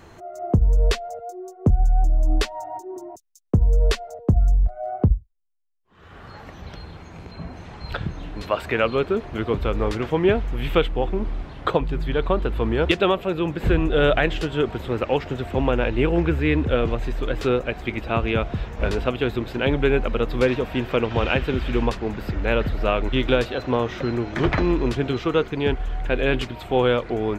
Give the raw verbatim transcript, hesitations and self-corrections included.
Was geht ab, Leute? Willkommen zu einem neuen Video von mir. Wie versprochen, kommt jetzt wieder Content von mir. Ihr habt am Anfang so ein bisschen äh, Einschnitte bzw. Ausschnitte von meiner Ernährung gesehen, äh, was ich so esse als Vegetarier. Äh, das habe ich euch so ein bisschen eingeblendet, aber dazu werde ich auf jeden Fall nochmal ein einzelnes Video machen, um ein bisschen mehr dazu sagen. Hier gleich erstmal schön Rücken und hintere Schulter trainieren. Kein Energy gibt es vorher und